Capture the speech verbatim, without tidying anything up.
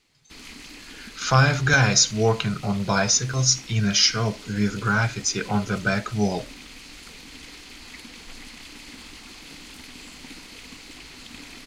Five guys working on bicycles in a shop with graffiti on the back wall.